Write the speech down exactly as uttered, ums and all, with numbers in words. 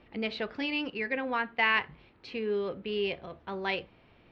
initial cleaning, you're going to want that to be a, a light